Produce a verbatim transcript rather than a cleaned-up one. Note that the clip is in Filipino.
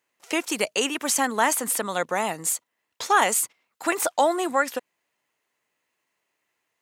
fifty to eighty percent less than similar brands. Plus, Quince only works with